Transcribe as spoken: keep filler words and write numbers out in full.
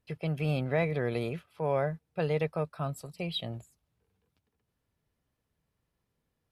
to convene regularly for political consultations.